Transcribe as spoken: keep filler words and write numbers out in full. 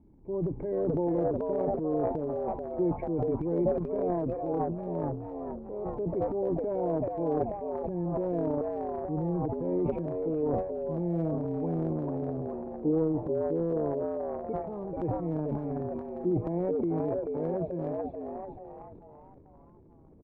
For the parable of the sower is a picture of the grace of God toward man, but before God for send out an invitation for men and women and boys and girls to come to Him and be happy in His presence.